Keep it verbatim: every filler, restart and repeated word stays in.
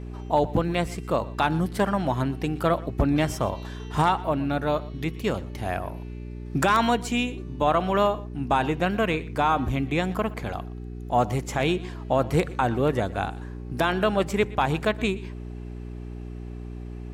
औपन्यासिक कान्हूचरण महांतींकर उपन्यास हा अन्नर द्वितीय अध्याय। गाँ मझी बरमूल बालीदांडरे गाँ भेंडियांकर खेल। अधे छाई अधे आलुओ जागा। दांड मझिरे पाही काटी